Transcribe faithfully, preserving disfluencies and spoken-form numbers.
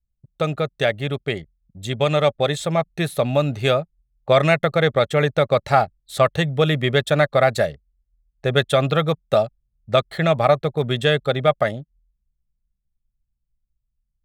ଉତ୍ତଙ୍କ-ତ୍ୟାଗୀ ରୂପେ ଜୀବନର ପରିସମାପ୍ତି ସମ୍ବନ୍ଧୀୟ କର୍ଣ୍ଣାଟକରେ ପ୍ରଚଳିତ କଥା ସଠିକ୍ ବୋଲି ବିବେଚନା କରାଯାଏ, ତେବେ ଚନ୍ଦ୍ରଗୁପ୍ତ ଦକ୍ଷିଣ ଭାରତକୁ ବିଜୟ କରିବା ପାଇଁ